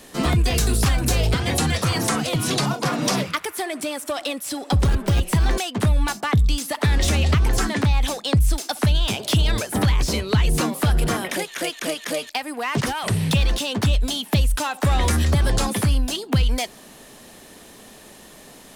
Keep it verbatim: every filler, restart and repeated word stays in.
Monday through Sunday, I can turn a dance floor into a runway. I can turn a dance floor into a runway. Tell them make room, my body's the entree. I can turn a mad hoe into a fan. Cameras flashing, lights on, fuck it up. Click, click, click, click, everywhere I go. Get it, can't get me, face card froze. Never gon' see me waiting at